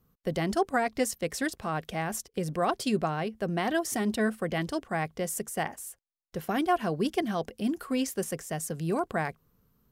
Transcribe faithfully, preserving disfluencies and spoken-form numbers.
The Dental Practice Fixers podcast is brought to you by the Maddow Center for Dental Practice Success. To find out how we can help increase the success of your practice,